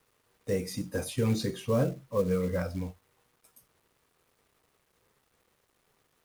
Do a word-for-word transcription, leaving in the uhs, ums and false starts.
de excitación sexual o de orgasmo.